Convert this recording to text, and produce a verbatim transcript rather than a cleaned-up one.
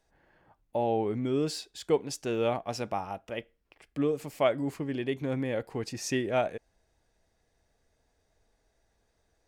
og mødes skumle steder, og så bare drikke blod for folk ufrivilligt, ikke noget med at kurtisere.